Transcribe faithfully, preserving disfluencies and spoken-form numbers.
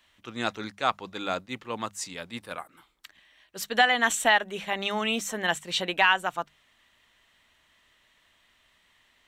sottolineato il capo della diplomazia di Teheran. L'ospedale Nasser di Khan Yunis, nella striscia di Gaza, ha fatto